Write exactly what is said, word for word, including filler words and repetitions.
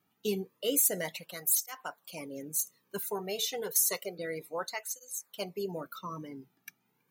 In asymmetric and step-up canyons, the formation of secondary vortexes can be more common.